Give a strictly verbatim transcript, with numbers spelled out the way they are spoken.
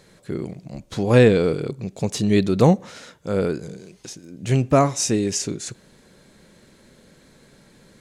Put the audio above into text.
qu'on pourrait euh, continuer dedans. Euh, d'une part, c'est ce, ce